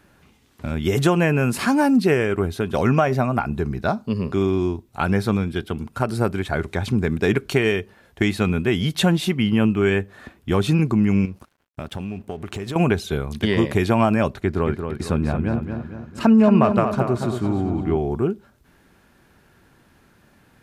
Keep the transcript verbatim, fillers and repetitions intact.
어, 예전에는 상한제로 해서 이제 얼마 이상은 안 됩니다. 으흠. 그 안에서는 이제 좀 카드사들이 자유롭게 하시면 됩니다. 이렇게 돼 있었는데 이천십이 년도에 여신금융 전문법을 개정을 했어요. 근데 예. 그 개정안에 어떻게 들어 있었냐면 삼 년마다 카드 수수료를